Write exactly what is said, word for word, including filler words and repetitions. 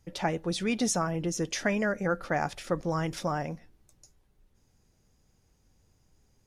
The type was redesigned as a trainer aircraft for blind flying.